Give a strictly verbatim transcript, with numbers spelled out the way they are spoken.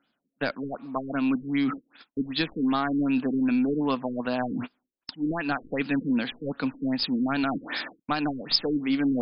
that rock bottom, would you would you just remind them that in the middle of all that, you might not save them from their circumstance, and you might not might not save even their